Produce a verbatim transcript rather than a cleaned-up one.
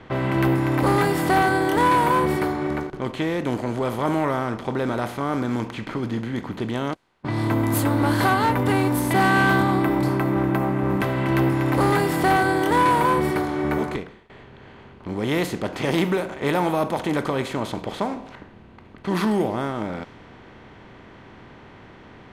Ok, donc on voit vraiment là le problème à la fin, même un petit peu au début, écoutez bien. Ok, donc vous voyez, c'est pas terrible. Et là on va apporter la correction à cent pour cent. Toujours, hein.